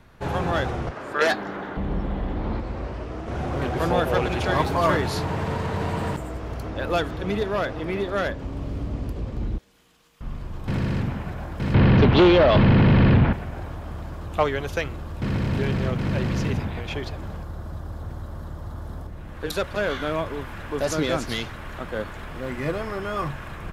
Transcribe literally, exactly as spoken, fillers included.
Front right. Front. Yeah. Front right, front of the trees, the trees. Yeah, like, immediate right, immediate right. The blue arrow. Oh, you're in the thing. You're in your A B C thing, you're gonna shoot him. Who's that player with no, with, with that's no me, guns? That's me. Okay. Did I get him or no?